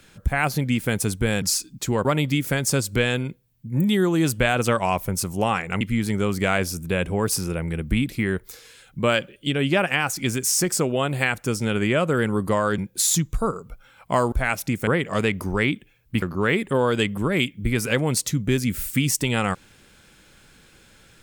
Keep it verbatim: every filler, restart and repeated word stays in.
passing defense has been to our running defense has been nearly as bad as our offensive line. I'm keep using those guys as the dead horses that I'm going to beat here. But, you know, you got to ask, is it six of one, half dozen of the other in regard superb? Our pass defense great? Are they great because they're great, or are they great because everyone's too busy feasting on our